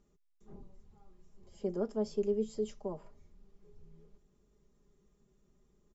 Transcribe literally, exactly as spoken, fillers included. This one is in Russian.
федот васильевич сычков